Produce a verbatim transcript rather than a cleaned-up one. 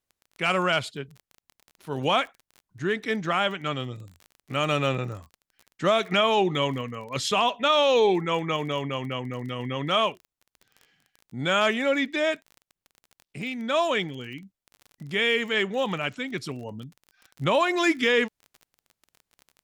got arrested for what? Drinking, driving? No, no, no, no. No, no, no, no, no. Drug? No, no, no, no. Assault? No, no, no, no, no, no, no, no, no, no. No, you know what he did? He knowingly gave a woman, I think it's a woman, knowingly gave